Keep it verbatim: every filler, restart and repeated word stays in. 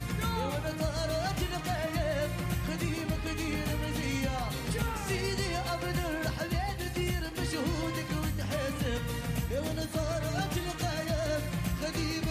وانا طارت الخير خديم كدير مزية سيدي عبد الرحمن دير مجهودك وتحسب وانا طارت الخير خديم